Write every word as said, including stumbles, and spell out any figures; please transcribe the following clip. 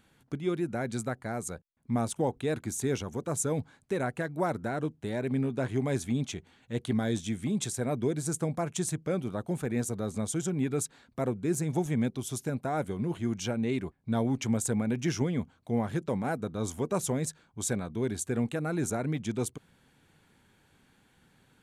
prioridades da casa, mas qualquer que seja a votação, terá que aguardar o término da Rio mais vinte. É que mais de vinte senadores estão participando da Conferência das Nações Unidas para o Desenvolvimento Sustentável no Rio de Janeiro. Na última semana de junho, com a retomada das votações, os senadores terão que analisar medidas